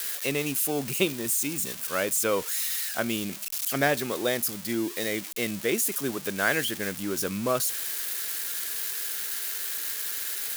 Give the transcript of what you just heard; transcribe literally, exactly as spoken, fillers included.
in any full game this season, right? So, I mean, imagine what Lance will do in a in basically what the Niners are going to view as a must